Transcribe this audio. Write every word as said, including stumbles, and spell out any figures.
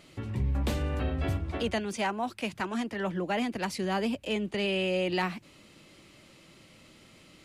Y te anunciamos que estamos entre los lugares, entre las ciudades, entre las